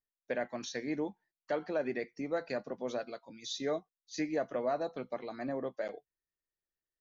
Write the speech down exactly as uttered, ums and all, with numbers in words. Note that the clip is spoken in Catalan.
Per aconseguir-ho, cal que la directiva que ha proposat la Comissió sigui aprovada pel Parlament Europeu.